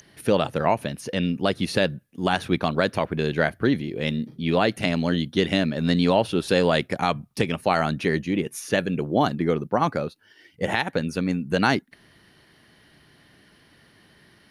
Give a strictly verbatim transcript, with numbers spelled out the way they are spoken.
filled out their offense. And like you said last week on Red Talk, we did a draft preview, and you liked Hamler, you get him, and then you also say, like, I'm taking a flyer on Jerry Jeudy at seven to one to go to the Broncos. It happens. I mean, the night